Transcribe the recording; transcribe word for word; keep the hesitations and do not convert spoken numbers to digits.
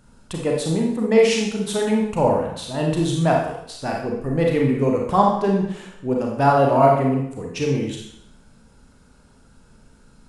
to get some information concerning Torrance and his methods that would permit him to go to Compton with a valid argument for Jimmy's